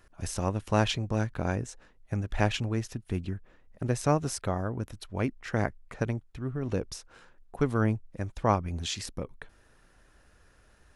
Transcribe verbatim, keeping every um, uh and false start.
I saw the flashing black eyes and the passion-wasted figure, and I saw the scar with its white track cutting through her lips, quivering and throbbing as she spoke.